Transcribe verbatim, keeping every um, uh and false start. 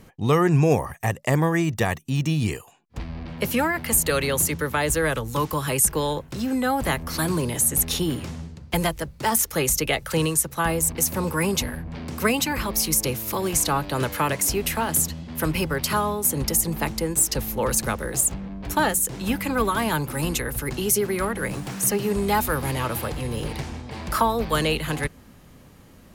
Learn more at emory dot e d u. If you're a custodial supervisor at a local high school, you know that cleanliness is key, and that the best place to get cleaning supplies is from Grainger. Grainger helps you stay fully stocked on the products you trust, from paper towels and disinfectants to floor scrubbers. Plus, you can rely on Grainger for easy reordering, so you never run out of what you need. Call one eight hundred